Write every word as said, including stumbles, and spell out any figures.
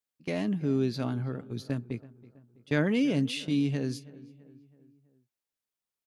Again, who is on her Ozempic journey, and she has